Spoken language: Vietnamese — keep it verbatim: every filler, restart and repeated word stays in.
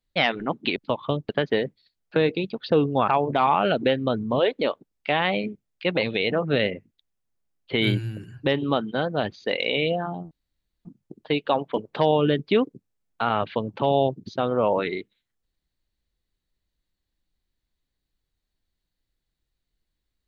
nhà mà nó kỹ thuật hơn, người ta sẽ thuê kiến trúc sư ngoài, sau đó là bên mình mới nhận cái cái bản vẽ đó về. Thì Ừm, bên mình đó là sẽ thi công phần thô lên trước, à, phần thô xong rồi